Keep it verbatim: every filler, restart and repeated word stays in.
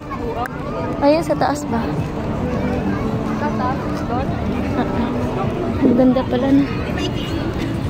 Ayan, sa taas ba? Sa taas, doon? Ang ganda pala na.